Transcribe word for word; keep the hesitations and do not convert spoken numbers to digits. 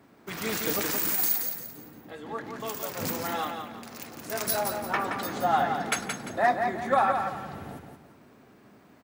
As the working load limit is around seven thousand pounds per side. Back to your truck.